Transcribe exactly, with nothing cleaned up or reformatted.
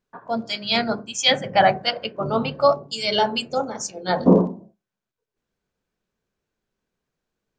Contenía noticias de carácter económico y del ámbito nacional.